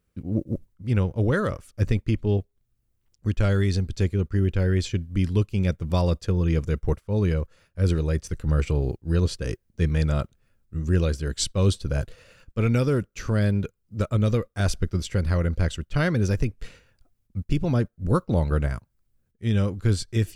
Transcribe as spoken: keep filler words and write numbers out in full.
you know, aware of. I think people, retirees in particular, pre-retirees, should be looking at the volatility of their portfolio as it relates to commercial real estate. They may not realize they're exposed to that. But another trend, the, another aspect of this trend, how it impacts retirement, is I think people might work longer now. You know, because if